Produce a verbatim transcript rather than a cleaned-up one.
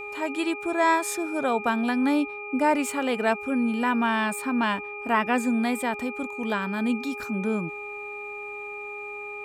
थागिरिफोरा सोहोराव बांलांनाय गारि सालायग्राफोरनि लामा सामा रागा जोंनाय जाथायफोरखौ लानानै गिखांदों।